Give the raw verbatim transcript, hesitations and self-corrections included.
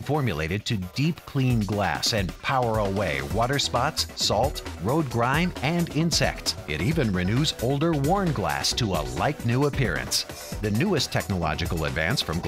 formulated to deep clean glass and power away water spots, salt, road grime, and insects. It even renews older worn glass to a like-new appearance. The newest technological advance from